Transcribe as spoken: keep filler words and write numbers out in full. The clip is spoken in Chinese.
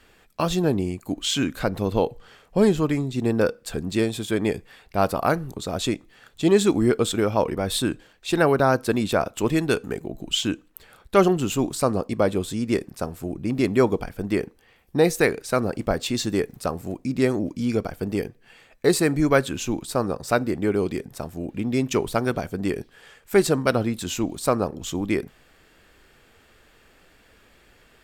阿信带你股市看透透，欢迎收听今天的晨间碎碎念。大家早安，我是阿信。今天是五月二十六号，礼拜四。先来为大家整理一下昨天的美国股市。道琼指数上涨一百九十一点，涨幅 零点六 个百分点。纳斯达克上涨一百七十点，涨幅 一点五一 个百分点。S and P 五百 指数上涨 三点六六 点，涨幅 零点九三 个百分点。费城半导体指数上涨五十五点，